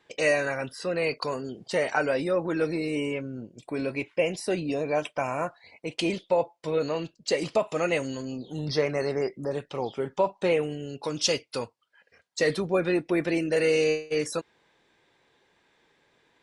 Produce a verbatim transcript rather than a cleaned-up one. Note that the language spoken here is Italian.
È una canzone con, cioè, allora io quello che, mh, quello che penso io in realtà è che il pop non, cioè, il pop non è un, un genere ve- vero e proprio, il pop è un concetto, cioè tu puoi, pre- puoi prendere